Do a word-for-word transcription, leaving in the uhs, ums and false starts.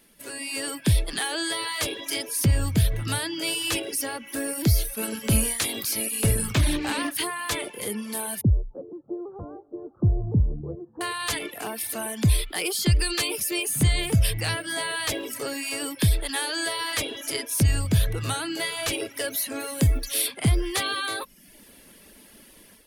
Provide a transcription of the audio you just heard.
For you, and I liked it too, but my knees are bruised from kneeling to you. I've had enough. Had our fun. Now your sugar makes me sick. I've lied for you, and I liked it too, but my makeup's ruined, and now